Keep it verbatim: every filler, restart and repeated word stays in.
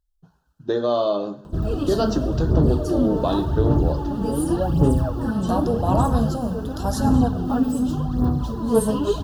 내가 깨닫지 못했던 것도 많이 배운 것 같아. 나도 말하면서 또 다시 한번 빨리